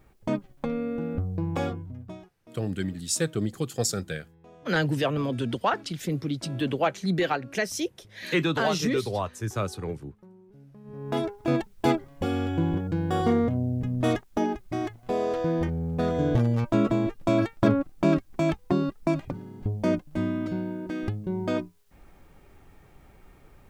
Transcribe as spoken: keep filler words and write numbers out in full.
En deux mille dix-sept, au micro de France Inter. On a un gouvernement de droite, il fait une politique de droite libérale classique. Et de droite injuste. Et de droite, c'est ça selon vous?